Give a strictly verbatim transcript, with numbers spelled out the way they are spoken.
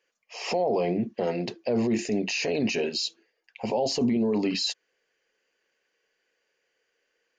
"Falling" and "Everything Changes" have also been released.